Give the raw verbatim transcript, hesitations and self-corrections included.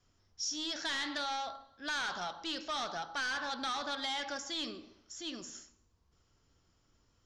She had a lot big faults, but not like things.